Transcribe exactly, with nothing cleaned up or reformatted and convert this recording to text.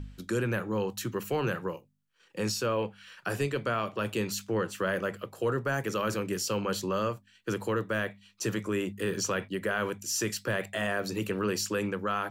good in that role to perform that role. And so I think about like in sports, right? Like a quarterback is always going to get so much love because a quarterback typically is like your guy with the six pack abs and he can really sling the rock.